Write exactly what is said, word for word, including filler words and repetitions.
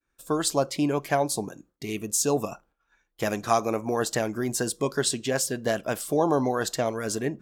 First Latino councilman, David Silva. Kevin Coughlin of Morristown Green says Booker suggested that a former Morristown resident